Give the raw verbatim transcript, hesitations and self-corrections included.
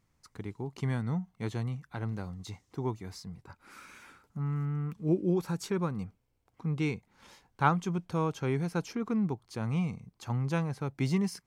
그리고 김현우 여전히 아름다운지 두 곡이었습니다. 음, 오오사칠 번님 쿤디 다음 주부터 저희 회사 출근 복장이 정장에서 비즈니스